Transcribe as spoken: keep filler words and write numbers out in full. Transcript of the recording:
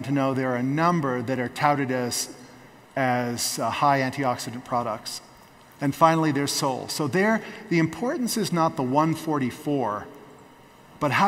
to know there are a number that are touted as, as uh, high antioxidant products. And finally, there's Sol. So there, the importance is not the one forty-four, but how